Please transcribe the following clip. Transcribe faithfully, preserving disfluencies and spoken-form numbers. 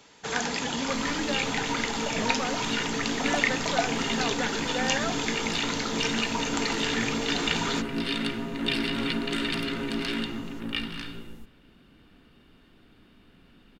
อ่านหนังสือวันนี้หรือยังรู้ไหมเรื่องนักข่าวข่าวใหญ่แล้ว